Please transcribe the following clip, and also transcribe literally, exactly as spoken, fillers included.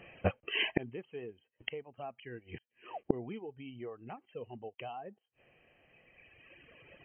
And this is Tabletop Journeys, where we will be your not-so-humble guides